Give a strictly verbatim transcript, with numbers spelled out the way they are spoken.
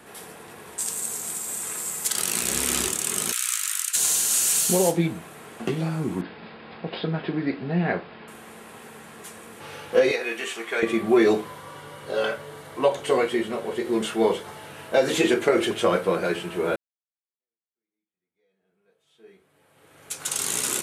Well, I'll be blowed. What's the matter with it now? Uh, yeah, the dislocated wheel. Uh, Loctite is not what it once was. Uh, this is a prototype, I hasten to add.